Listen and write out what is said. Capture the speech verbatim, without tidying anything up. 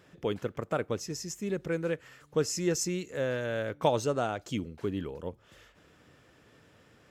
può interpretare qualsiasi stile, prendere qualsiasi eh, cosa da chiunque di loro.